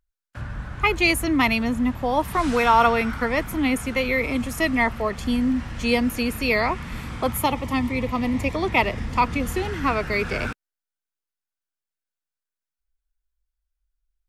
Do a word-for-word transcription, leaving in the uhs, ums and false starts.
Hi Jason, my name is Nicole from Witt Auto in Crivets, and I see that you're interested in our fourteen G M C Sierra. Let's set up a time for you to come in and take a look at it. Talk to you soon. Have a great day.